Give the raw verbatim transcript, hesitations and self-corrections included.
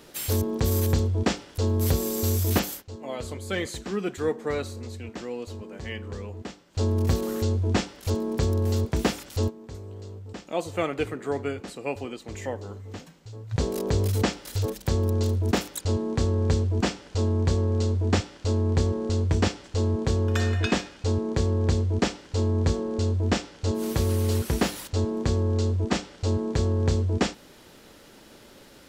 Alright, so I'm saying screw the drill press. I'm just going to drill this with a hand drill. I also found a different drill bit, so hopefully this one's sharper.